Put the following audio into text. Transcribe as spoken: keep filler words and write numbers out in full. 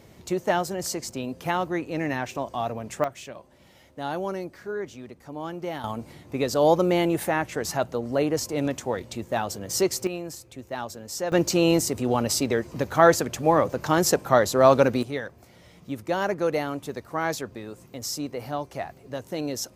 two thousand sixteen Calgary International Auto and Truck Show. Now, I want to encourage you to come on down because all the manufacturers have the latest inventory, two thousand sixteens, two thousand seventeens. If you want to see their, the cars of tomorrow, the concept cars, they're all going to be here. You've got to go down to the Chrysler booth and see the Hellcat. The thing is